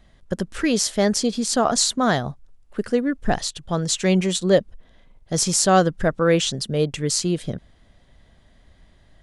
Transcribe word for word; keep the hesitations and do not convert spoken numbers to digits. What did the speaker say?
but the priest fancied he saw a smile quickly repressed upon the stranger's lip as he saw the preparations made to receive him.